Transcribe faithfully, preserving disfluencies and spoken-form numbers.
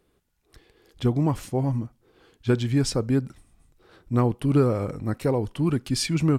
De alguma forma, já devia saber na altura, naquela altura que se os, meu,